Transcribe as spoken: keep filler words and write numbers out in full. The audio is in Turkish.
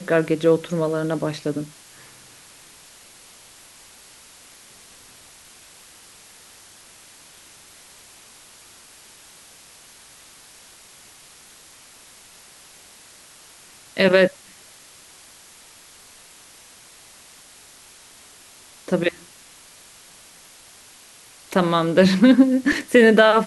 Tekrar gece oturmalarına başladım. Evet, tabii, tamamdır. Seni daha